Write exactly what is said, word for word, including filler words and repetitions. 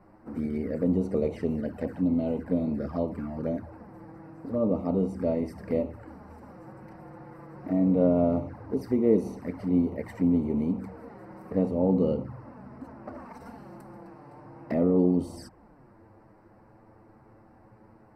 the Avengers collection, like Captain America and the Hulk and all that. It's one of the hardest guys to get, and uh, this figure is actually extremely unique. It has all the arrows